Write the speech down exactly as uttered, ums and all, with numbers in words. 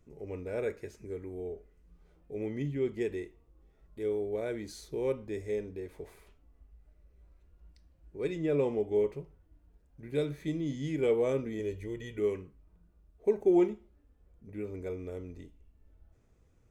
omo ndaara kesngal o omo miijo geɗe ɗe o waawi soodde heen ɗe fof. Waɗi ñalawma gooto dudal fini yi rawaandu ina jooɗi ɗoon. Holko woni? Dudal ngal namdi.